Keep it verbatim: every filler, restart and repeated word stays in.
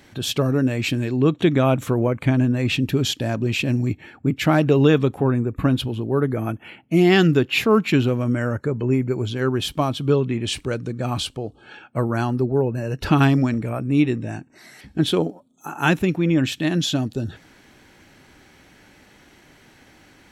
to start a nation. They looked to God for what kind of nation to establish, and we, we tried to live according to the principles of the Word of God. And the churches of America believed it was their responsibility to spread the gospel around the world at a time when God needed that. And so I think we need to understand something.